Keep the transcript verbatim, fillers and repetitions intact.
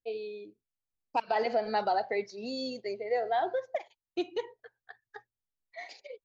E acabar levando uma bala perdida, entendeu? Nada assim.